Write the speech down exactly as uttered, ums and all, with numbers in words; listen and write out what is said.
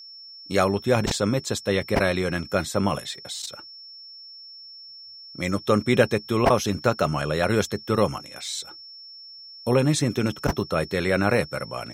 ja ollut jahdissa metsästäjäkeräilijöiden kanssa Malesiassa. Minut on pidätetty Laosin takamailla ja ryöstetty Romaniassa. Olen esiintynyt katutaiteilijana Reeperbahnin